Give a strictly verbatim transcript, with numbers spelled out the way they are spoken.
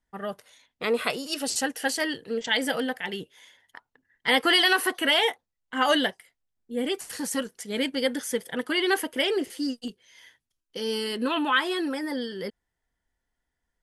مرات. يعني حقيقي فشلت فشل مش عايزه اقول لك عليه. انا كل اللي انا فاكراه، هقول لك، يا ريت خسرت، يا ريت بجد خسرت. انا كل اللي انا فاكراه ان في آه، نوع معين من